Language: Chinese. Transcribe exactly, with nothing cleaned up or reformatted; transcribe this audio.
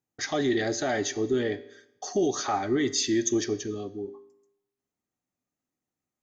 超级联赛球队库卡瑞奇足球俱乐部。